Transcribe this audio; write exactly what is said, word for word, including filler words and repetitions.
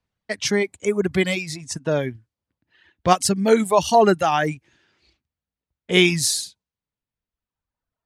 electric, it would have been easy to do. But to move a holiday is